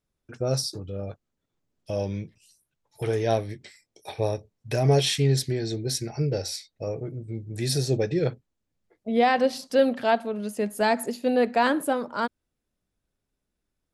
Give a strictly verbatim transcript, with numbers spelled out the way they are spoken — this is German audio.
etwas oder, ähm, oder ja, wie, aber damals schien es mir so ein bisschen anders. Äh, wie ist es so bei dir? Ja, das stimmt, gerade wo du das jetzt sagst. Ich finde, ganz am